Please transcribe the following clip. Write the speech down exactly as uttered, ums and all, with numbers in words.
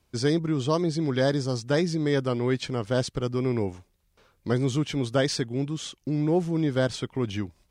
dezembro e os homens e mulheres às dez e meia da noite na véspera do Ano Novo. Mas nos últimos dez segundos, um novo universo eclodiu.